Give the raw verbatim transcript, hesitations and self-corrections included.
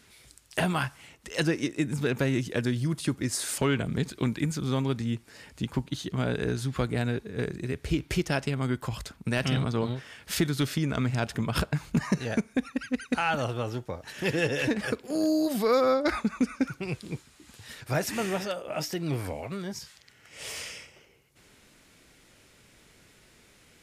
Hör mal, also, also YouTube ist voll damit und insbesondere die, die gucke ich immer äh, super gerne. Äh, der P- Peter hat ja immer gekocht und der hat mhm. ja immer so Philosophien am Herd gemacht. Ja. Ah, das war super. Uwe! Weiß man, was aus denen geworden ist?